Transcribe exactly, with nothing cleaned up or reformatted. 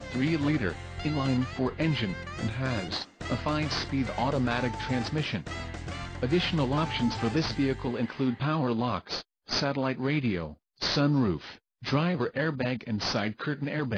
three liter, inline four engine, and has a five-speed automatic transmission. Additional options for this vehicle include power locks, satellite radio, sunroof, driver airbag and side curtain airbag.